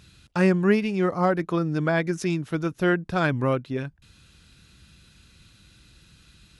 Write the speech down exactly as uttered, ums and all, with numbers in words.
I am reading your article in the magazine for the third time, Rodya.